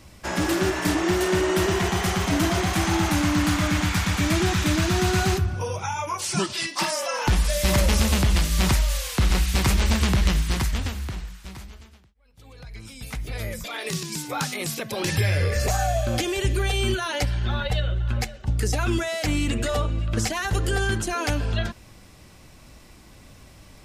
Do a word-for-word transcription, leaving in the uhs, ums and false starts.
Step on the gas. Give me the green light. Oh, yeah. Cause I'm ready to go. Let's have a good time.